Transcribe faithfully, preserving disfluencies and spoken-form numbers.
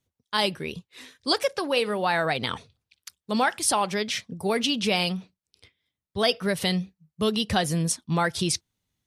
I agree. Look at the waiver wire right now. LaMarcus Aldridge, Gorgui Dieng, Blake Griffin, Boogie Cousins, Marquise